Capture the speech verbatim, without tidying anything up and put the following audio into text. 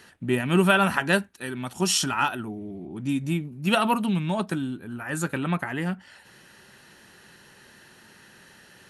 بيعملوا فعلا حاجات ما تخش العقل، ودي دي دي بقى برضو من النقط اللي عايز اكلمك عليها.